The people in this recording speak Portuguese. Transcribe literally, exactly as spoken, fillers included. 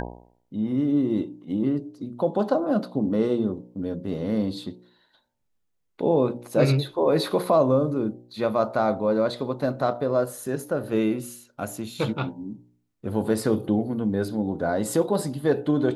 E, e, e comportamento com o meio, com o meio ambiente. Pô, a gente Uhum. ficou, a gente ficou falando de Avatar agora. Eu acho que eu vou tentar pela sexta vez assistir um. Eu vou ver se eu durmo no mesmo lugar. E se eu conseguir ver tudo, eu